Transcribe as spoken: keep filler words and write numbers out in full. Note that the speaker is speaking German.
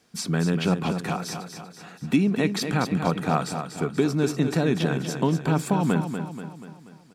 Manager Podcast, dem Expertenpodcast für Business Intelligence und Performance.